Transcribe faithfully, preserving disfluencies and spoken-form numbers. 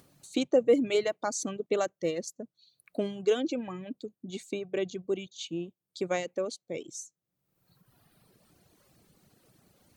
fita vermelha passando pela testa, com um grande manto de fibra de buriti que vai até os pés.